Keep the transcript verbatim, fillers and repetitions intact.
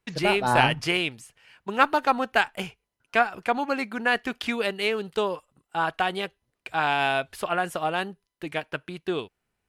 James ah, James. Mengapa kamu tak eh ka, kamu boleh guna tu Q and A untuk uh, tanya uh, soalan-soalan dekat tepi tu.